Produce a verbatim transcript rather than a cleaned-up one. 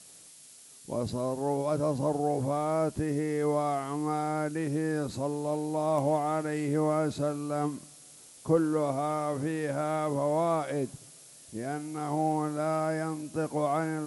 وتصرفاته وأعماله صلى الله عليه وسلم كلها فيها فوائد، لأنه لا ينطق عن